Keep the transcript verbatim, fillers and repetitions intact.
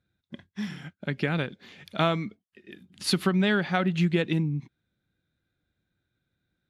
I got it. Um, so from there, how did you get in?